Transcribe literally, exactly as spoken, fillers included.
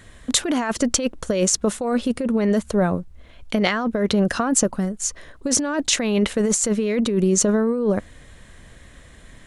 which would have to take place before he could win the throne, and Albert, in consequence, was not trained for the severe duties of a ruler.